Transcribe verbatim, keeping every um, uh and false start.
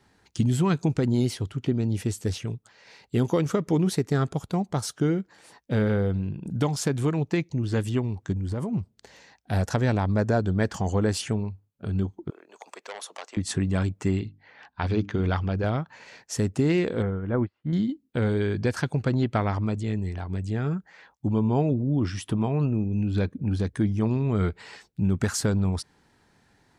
qui nous ont accompagnés sur toutes les manifestations. Et encore une fois, pour nous, c'était important parce que euh, dans cette volonté que nous avions, que nous avons, à travers l'Armada, de mettre en relation euh, nos, nos compétences, en particulier de solidarité, avec euh, l'Armada, ça a été euh, là aussi euh, d'être accompagné par l'Armadienne et l'Armadien au moment où justement nous, nous, acc- nous accueillons euh, nos personnes en